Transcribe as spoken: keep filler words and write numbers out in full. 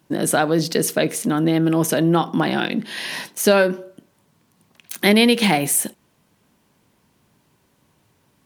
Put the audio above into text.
as I was just focusing on them and also not my own. So in any case,